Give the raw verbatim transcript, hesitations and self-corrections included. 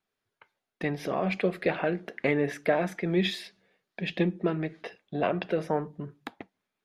Den Sauerstoffgehalt eines Gasgemischs bestimmt man mit Lambda-Sonden.